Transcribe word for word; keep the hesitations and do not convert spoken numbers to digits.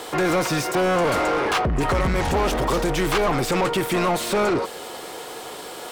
Des insisteurs, ils collent à mes poches pour gratter du verre, mais c'est moi qui finance seul.